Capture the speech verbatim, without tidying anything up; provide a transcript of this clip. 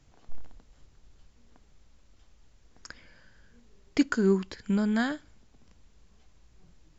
ты крут но на